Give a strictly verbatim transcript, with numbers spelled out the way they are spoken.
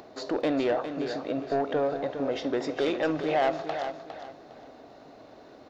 to India. This is the importer information basically, and we have